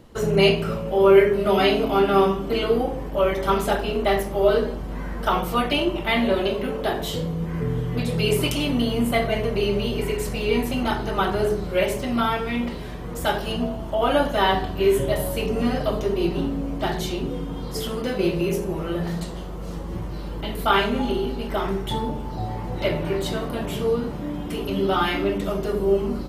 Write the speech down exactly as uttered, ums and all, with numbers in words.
neck or gnawing on a pillow or thumb sucking, that's all comforting and learning to touch, which basically means that when the baby is experiencing the mother's breast environment, sucking, all of that is a signal of the baby touching through the baby's oral anatomy. And finally, we come to temperature control, the environment of the womb.